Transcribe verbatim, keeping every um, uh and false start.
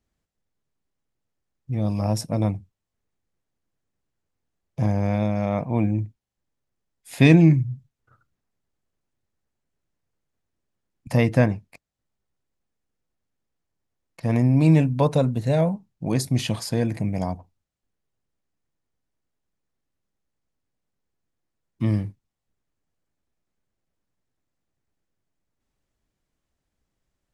يلا هسأل أنا. آه، أقول فيلم تايتانيك، كان مين البطل بتاعه واسم الشخصية اللي كان بيلعبها؟ امم